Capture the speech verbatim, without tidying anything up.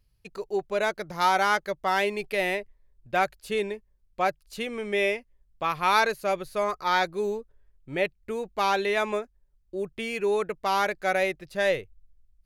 नदीक ऊपरक धाराक पानिकेँ दक्षिण पच्छिममे पहाड़ सबसँ आगू मेट्टुपालयम ऊटी रोड पार करैत छै।